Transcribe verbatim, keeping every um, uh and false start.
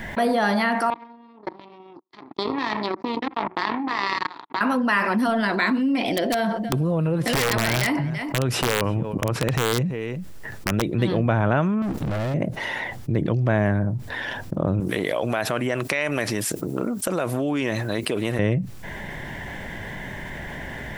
Bây giờ nha con, chỉ là nhiều khi nó còn bám bà, bám ông bà còn hơn là bám mẹ nữa cơ. Đúng rồi, nó được chiều mà. Nó được chiều, nó sẽ thế. Nó định định ừ. ông bà lắm. Đấy. Định ông bà để ông bà cho đi ăn kem này thì rất là vui này, đấy kiểu như thế.